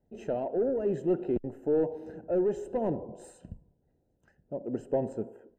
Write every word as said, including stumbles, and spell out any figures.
which are always looking for a response. Not the response of